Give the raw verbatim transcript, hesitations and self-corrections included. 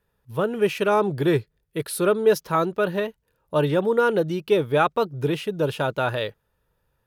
One विश्राम गृह एक सुरम्य स्थान पर है और यमुना नदी के व्यापक दृश्य दर्शाता है।